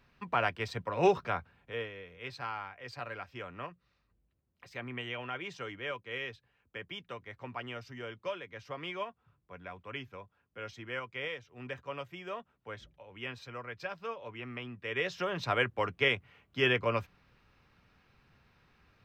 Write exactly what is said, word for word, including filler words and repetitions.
para que se produzca eh, esa, esa relación, ¿no? Si a mí me llega un aviso y veo que es Pepito, que es compañero suyo del cole, que es su amigo, pues le autorizo. Pero si veo que es un desconocido, pues o bien se lo rechazo o bien me intereso en saber por qué quiere conocer.